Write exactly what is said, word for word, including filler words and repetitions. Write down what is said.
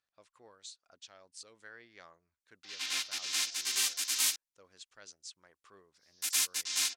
Of course, a child so very young could be of no value as a leader, though his presence might prove an inspiration.